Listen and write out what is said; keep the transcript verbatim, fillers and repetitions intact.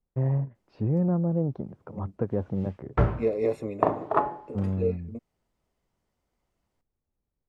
えー、じゅうなな連勤ですか？全く休みなく。いや、休みなく。うで、ん。